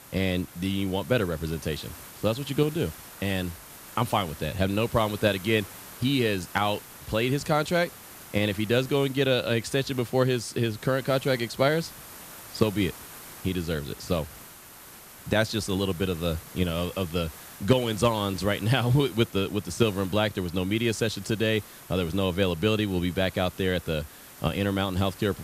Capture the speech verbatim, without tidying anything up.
and then you want better representation. So that's what you go do. And I'm fine with that. Have no problem with that. Again, he has outplayed his contract, and if he does go and get an extension before his, his current contract expires, so be it. He deserves it. So that's just a little bit of the, you know, of the goings-ons right now with, with the with the silver and black. There was no media session today. Uh, there was no availability. We'll be back out there at the uh, Intermountain Healthcare